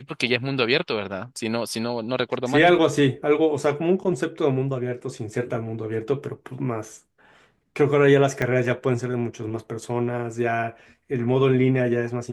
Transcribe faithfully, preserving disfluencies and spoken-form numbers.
Porque ya es mundo abierto, ¿verdad? Si no, si no, no recuerdo Sí, mal. algo así, algo, o sea, como un concepto de mundo abierto, se inserta al mundo abierto, pero pues más. Creo que ahora ya las carreras ya pueden ser de muchas más personas, ya el modo en línea ya es más